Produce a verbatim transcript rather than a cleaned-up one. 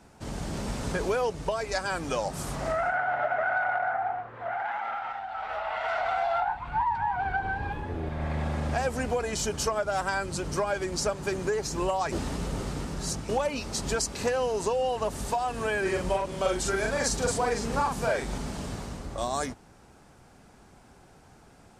It will bite your hand off. Everybody should try their hands at driving something this light. Weight just kills all the fun, really, in modern motoring, and this just weighs nothing. I